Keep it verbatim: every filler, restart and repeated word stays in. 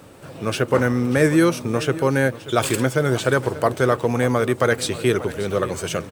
No se ponen medios, no se pone la firmeza necesaria por parte de la Comunidad de Madrid para exigir el cumplimiento de la concesión.